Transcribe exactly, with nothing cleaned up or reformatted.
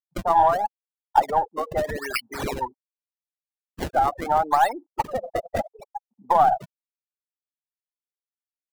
some way. I don't look at it as being stomping on mice, but